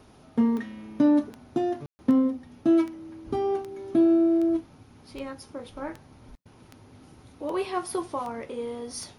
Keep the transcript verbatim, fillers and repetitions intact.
See, that's the first part. What we have so far is